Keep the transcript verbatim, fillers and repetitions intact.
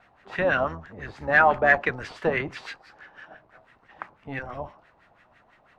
Tim is now back in the States, you know.